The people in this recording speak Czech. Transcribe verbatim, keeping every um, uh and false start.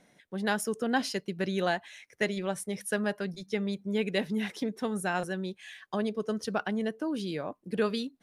Možná jsou to naše ty brýle, který vlastně chceme to dítě mít někde v nějakém tom zázemí a oni potom třeba ani netouží, jo? Kdo ví?